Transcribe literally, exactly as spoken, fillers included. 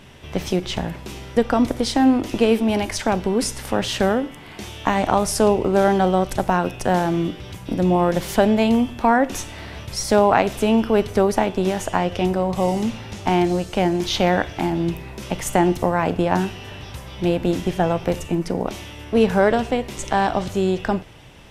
the future. The competition gave me an extra boost for sure. I also learned a lot about um, the more the funding part. So I think with those ideas I can go home and we can share and extend our idea, maybe develop it into what we heard of it, uh, of the competition.